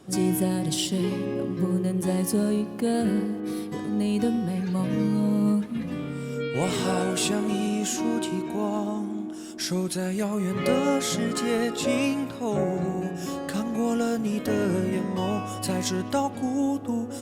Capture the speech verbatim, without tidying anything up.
挤在的水能不能再做一个有你的美梦？我好像一束极光，守在遥远的世界尽头，看过了你的眼眸，才知道孤独